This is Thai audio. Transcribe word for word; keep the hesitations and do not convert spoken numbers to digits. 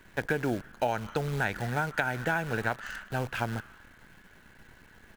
แต่กระดูกอ่อนตรงไหนของร่างกายได้หมดเลยครับเราทำ